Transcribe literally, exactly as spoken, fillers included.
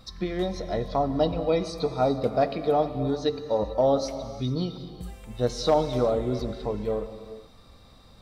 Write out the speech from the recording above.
experience, I found many ways to hide the background music or host beneath the song you are using for your